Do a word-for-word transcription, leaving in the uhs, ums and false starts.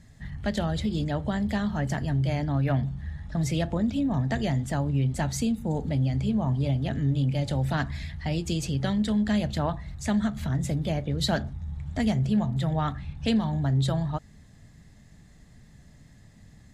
不再出現有關加害責任嘅內容。同時，日本天皇德仁就沿習先父明仁天皇二零一五年嘅做法，喺致辭當中加入咗深刻反省嘅表述。德仁天皇仲話，希望民眾可